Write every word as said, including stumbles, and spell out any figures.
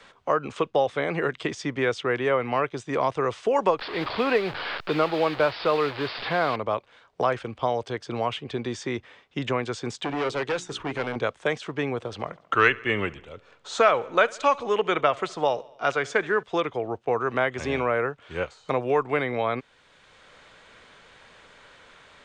ardent football fan here at K C B S Radio, and Mark is the author of four books, including the number one bestseller, This Town, about life and politics in Washington, D C He joins us in studio as our guest this week on In Depth. Thanks for being with us, Mark. Great being with you, Doug. So let's talk a little bit about, first of all, as I said, you're a political reporter, magazine writer, yes, an award-winning one.